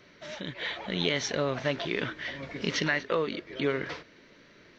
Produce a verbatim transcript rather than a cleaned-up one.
Yes, oh, thank you. It's a nice, oh, you're,